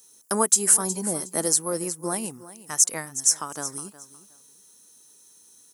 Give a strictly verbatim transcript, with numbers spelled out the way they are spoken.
"And what do you find in it that is worthy of blame?" asked Aramis haughtily.